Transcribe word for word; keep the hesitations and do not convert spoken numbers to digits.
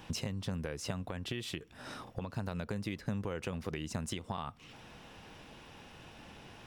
签证的相关知识。我们看到呢，根据特恩布尔政府的一项计划，